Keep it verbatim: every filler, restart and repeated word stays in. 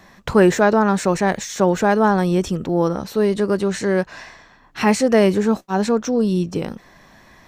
腿摔断了，手摔手摔断了也挺多的，所以这个就是还是得就是滑的时候注意一点。